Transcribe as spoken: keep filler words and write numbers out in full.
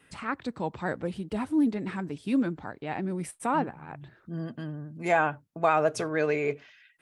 tactical part, but he definitely didn't have the human part yet. I mean, we saw that. Mm-mm. Yeah. Wow. That's a really